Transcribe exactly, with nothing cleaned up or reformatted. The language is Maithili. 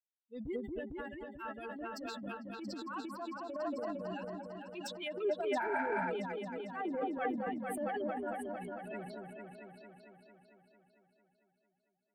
विभिन्न प्रकार के आवर्धन चश्मा किछ हाथ से पकड़ल जाला किछ टेबल पर सरल बना सकय